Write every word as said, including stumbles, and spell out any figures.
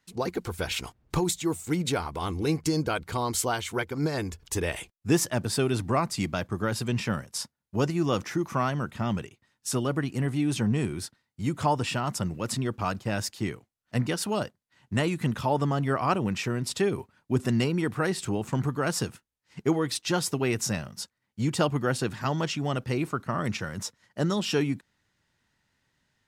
like a professional. Post your free job on linkedin dot com slash recommend today. This episode is brought to you by Progressive Insurance. Whether you love true crime or comedy, celebrity interviews or news, you call the shots on what's in your podcast queue. And guess what? Now you can call them on your auto insurance too with the Name Your Price tool from Progressive. It works just the way it sounds. You tell Progressive how much you want to pay for car insurance, and they'll show you.